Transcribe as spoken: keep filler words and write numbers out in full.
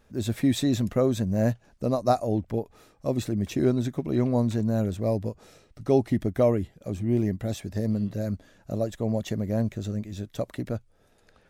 There's a few seasoned pros in there. They're not that old, but obviously mature, and there's a couple of young ones in there as well. But the goalkeeper, Gorry, I was really impressed with him, and um, I'd like to go and watch him again because I think he's a top keeper.